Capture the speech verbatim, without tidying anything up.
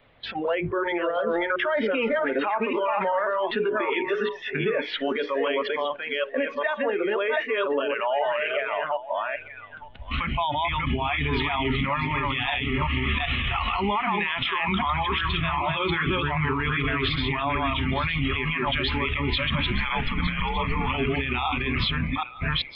Some leg burning runs. Try skiing from the top of Lamar to the base. This will get the legs pumping, and it's definitely the place to let it all hang out. Football field wide as well. We normally get a lot of natural contours to them. Although they're they're really nice as well. Each morning, you're just looking, especially out to the middle of it, open it up in certain